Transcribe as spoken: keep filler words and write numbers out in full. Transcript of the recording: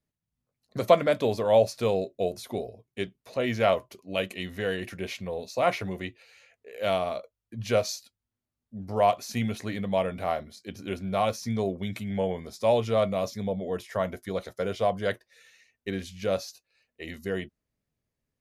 the fundamentals are all still old school. It plays out like a very traditional slasher movie, uh, just brought seamlessly into modern times. It's, there's not a single winking moment of nostalgia, not a single moment where it's trying to feel like a fetish object. It is just a very